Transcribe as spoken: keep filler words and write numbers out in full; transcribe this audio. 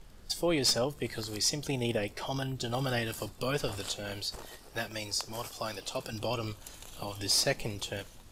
for yourself because we simply need a common denominator for both of the terms. That means multiplying the top and bottom of the second term